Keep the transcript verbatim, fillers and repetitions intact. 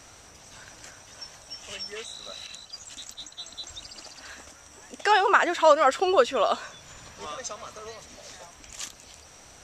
我噎死了！刚有个马就朝我那边冲过去了。我那小马在路上跑。